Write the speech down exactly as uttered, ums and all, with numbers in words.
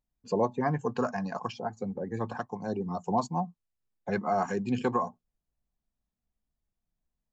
اتصالات يعني، فقلت لا يعني اخش احسن في اجهزه وتحكم آلي مع في مصنع، هيبقى هيديني خبره اكتر.